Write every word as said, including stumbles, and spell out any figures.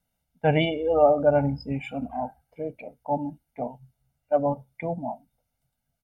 The reorganization of theatre commenced took about two months.